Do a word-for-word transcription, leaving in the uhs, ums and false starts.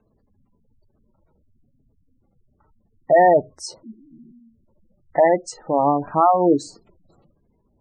H H for house.